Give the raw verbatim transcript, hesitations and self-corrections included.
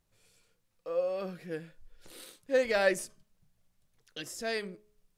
Okay. Hey guys, it's time